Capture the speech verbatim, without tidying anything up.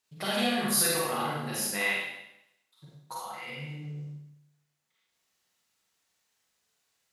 イタリアにもそういうところあるんですね。そっか、へえ。